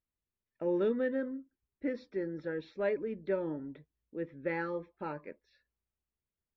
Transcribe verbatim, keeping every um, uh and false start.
Aluminum pistons are slightly domed with valve pockets.